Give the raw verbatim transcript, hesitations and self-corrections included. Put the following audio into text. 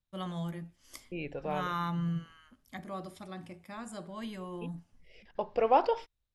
l'amore. Sì, totale. Ma mm, hai provato a farla anche a casa poi Sì. o... Ho provato a